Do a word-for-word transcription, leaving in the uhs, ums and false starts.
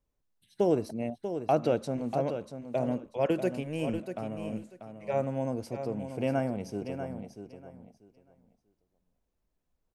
そうですね。あとはそのたま、あの割るときに、あの内側のものが外に触れないようにするとかも